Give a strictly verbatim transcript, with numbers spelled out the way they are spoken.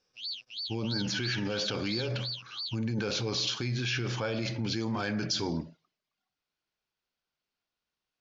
wurden inzwischen restauriert und in das Ostfriesische Freilichtmuseum einbezogen.